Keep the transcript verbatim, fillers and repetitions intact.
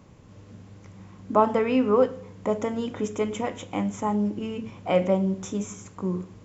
Boundary Road Bethany Christian Church and San Yu Adventist School